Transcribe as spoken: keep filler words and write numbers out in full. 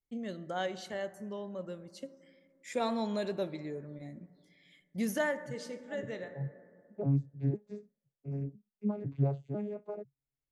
Bilmiyordum daha iş hayatında olmadığım için. Şu an onları da biliyorum yani. Güzel, teşekkür ederim. Manipülasyon yaparak